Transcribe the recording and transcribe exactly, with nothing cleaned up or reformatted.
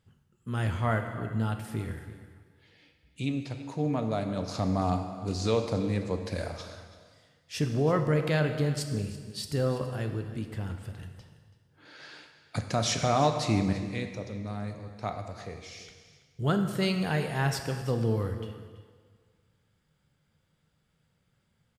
My heart would not fear. אם תקום עלי מלחמה, וזאת אני בוטח. Should war break out against me, still I would be confident. אתה שאלתי מאת אדוני אותה אבקש. One thing I ask of the Lord.